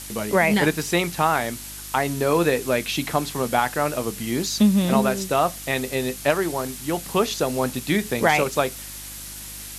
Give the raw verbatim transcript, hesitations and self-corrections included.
anybody. Right. But no. at the same time, I know that like she comes from a background of abuse mm-hmm. and all that stuff, and and everyone you'll push someone to do things. Right. So it's like